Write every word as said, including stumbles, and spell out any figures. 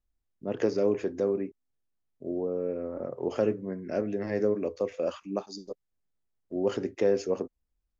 مركز أول في الدوري، و- وخارج من قبل نهائي دوري الأبطال في آخر لحظة، وواخد الكاس واخد